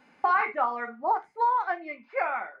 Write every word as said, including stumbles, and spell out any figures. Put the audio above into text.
five dollar Lux Slaw Onion Cure.